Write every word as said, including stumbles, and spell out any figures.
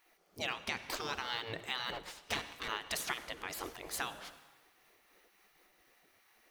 you know, get caught on and get uh, distracted by something. So